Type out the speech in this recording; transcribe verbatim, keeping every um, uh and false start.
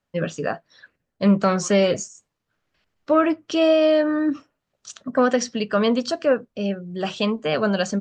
universidad. Entonces, porque, mm, ¿cómo te explico? Me han dicho que eh, la gente, bueno, las